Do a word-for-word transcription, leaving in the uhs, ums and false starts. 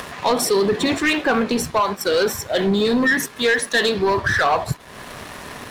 Also, the tutoring committee sponsors a numerous peer study workshops